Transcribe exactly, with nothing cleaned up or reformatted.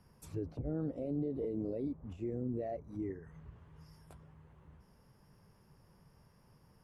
The term ended in late June that year.